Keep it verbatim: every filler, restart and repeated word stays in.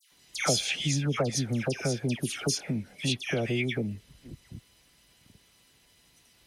Das Fiese bei diesem Wetter sind die Pfützen, nicht der Regen.